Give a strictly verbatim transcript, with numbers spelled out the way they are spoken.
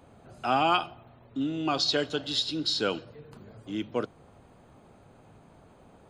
há uma certa distinção e, portanto,